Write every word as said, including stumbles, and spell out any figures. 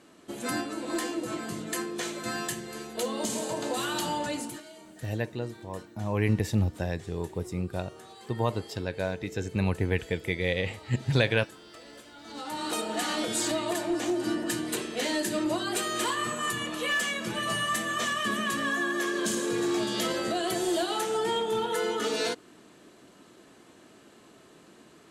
पहला क्लास बहुत ओरिएंटेशन होता है जो कोचिंग का, तो बहुत अच्छा लगा। टीचर्स इतने मोटिवेट करके गए लग रहा